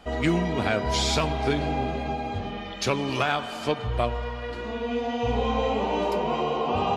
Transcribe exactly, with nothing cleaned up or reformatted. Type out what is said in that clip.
You have something to laugh about.